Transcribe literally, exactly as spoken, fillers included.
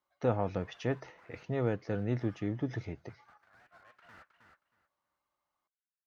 Хүүхдтэй хоолой бичээд эхний байдлаар нийл үжи эвлүүлэг хийдэг.